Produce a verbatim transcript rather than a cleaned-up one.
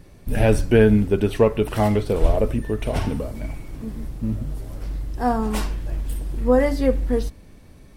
has been the disruptive Congress that a lot of people are talking about now. Mm-hmm. Mm-hmm. Um, what is your perspective